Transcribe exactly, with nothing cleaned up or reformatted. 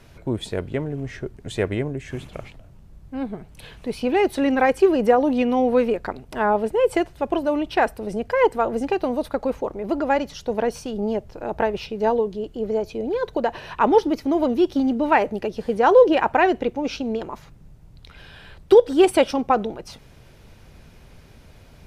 такую всеобъемлющую, всеобъемлющую и страшную. Угу. То есть являются ли нарративы идеологии нового века? Вы знаете, этот вопрос довольно часто возникает. Возникает он вот в какой форме. Вы говорите, что в России нет правящей идеологии и взять ее неоткуда, а может быть в новом веке и не бывает никаких идеологий, а правят при помощи мемов. Тут есть о чем подумать.